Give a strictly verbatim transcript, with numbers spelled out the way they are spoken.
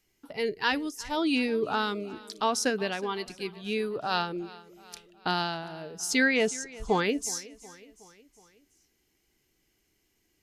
And I will tell you um, also that I wanted to give you um, uh, serious points